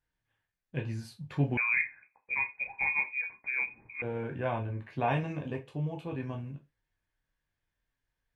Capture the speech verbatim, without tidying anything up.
Ja, dieses Turbo äh, ja, 'nen kleinen Elektromotor, den man